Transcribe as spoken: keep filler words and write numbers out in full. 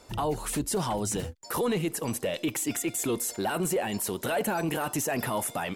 Auch für zu Hause. Krone Hit und der X X X Lutz laden Sie ein zu drei Tagen Gratis-Einkauf beim